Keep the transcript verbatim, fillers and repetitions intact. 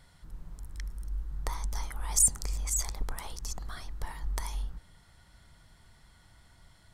that I recently celebrated my birthday.